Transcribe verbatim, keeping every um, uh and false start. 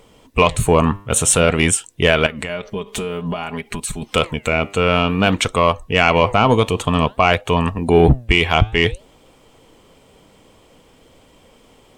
platform, ez a service jelleggel, ott bármit tudsz futtatni, tehát nem csak a Java támogatott, hanem a Python, Go, pé há pé.